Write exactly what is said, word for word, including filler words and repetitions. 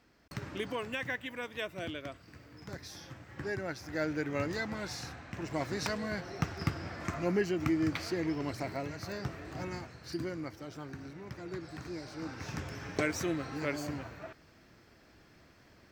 Λοιπόν, μια κακή βραδιά θα έλεγα. Εντάξει, δεν είμαστε στην καλύτερη βραδιά μας. Προσπαθήσαμε. Νομίζω ότι η διαιτησία λίγο μας τα χάλασε. Αλλά συμβαίνουν αυτά στον αθλητισμό. Καλή επιτυχία σε όλους. Ευχαριστούμε. Ευχαριστούμε.